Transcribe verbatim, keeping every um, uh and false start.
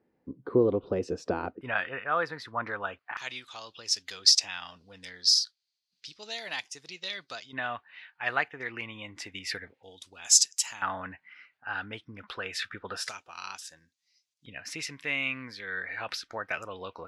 cool little place to stop. You know, it, it always makes you wonder, like, how do you call a place a ghost town when there's people there and activity there? But, you know, I like that they're leaning into the sort of Old West town, uh, making a place for people to stop off and, you know, see some things or help support that little local